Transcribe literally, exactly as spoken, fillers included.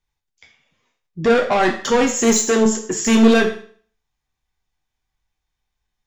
There are toy systems similar